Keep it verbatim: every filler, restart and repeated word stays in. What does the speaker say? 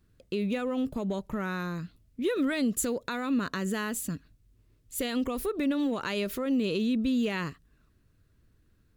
ewiaro nkɔbɔ koraa. Wim rentew arama azasa. Se nkrofo binom wo ayeforo ne eyi bi ya.